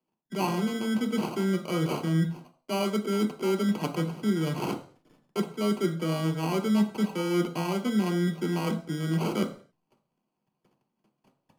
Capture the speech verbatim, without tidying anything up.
Then and into the stream of ocean, there the great golden cup of Sirius. It floated there wide enough to hold all the men who might be in a ship.